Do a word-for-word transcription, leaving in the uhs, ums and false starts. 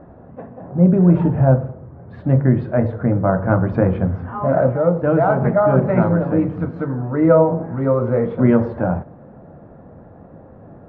Maybe we should have Snickers ice cream bar conversations. Uh, those, those that's a conversation that leads to some real realization. Real stuff.